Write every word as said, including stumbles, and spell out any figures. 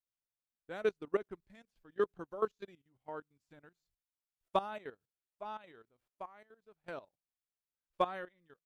That is the recompense for your perversity, you hardened sinners. Fire, fire, the fires of hell. Fire in your